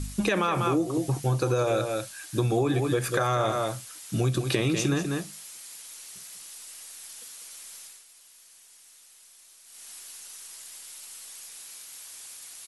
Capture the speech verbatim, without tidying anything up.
queimar a boca por conta da, do molho, que vai ficar muito, muito quente, quente, né? né?